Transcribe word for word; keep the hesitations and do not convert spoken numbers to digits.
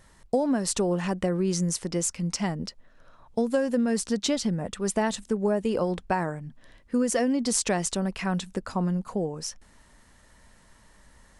Almost all had their reasons for discontent, although the most legitimate was that of the worthy old baron, who was only distressed on account of the common cause.